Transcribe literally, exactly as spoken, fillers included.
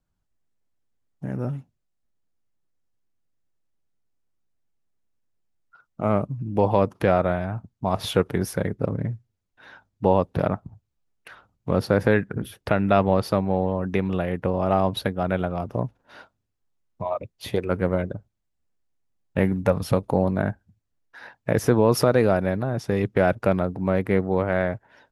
है ना। हाँ, बहुत प्यारा है, मास्टरपीस है एकदम ही। बहुत प्यारा। बस ऐसे ठंडा मौसम हो, डिम लाइट हो, आराम से गाने लगा दो और अच्छे लगे बैठे। एकदम सुकून है। ऐसे बहुत सारे गाने हैं ना, ऐसे ही प्यार का नगमा है कि वो है।